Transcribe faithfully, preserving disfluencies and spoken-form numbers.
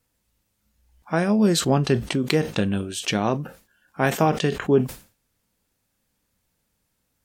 I always wanted to get a nose job. I thought it would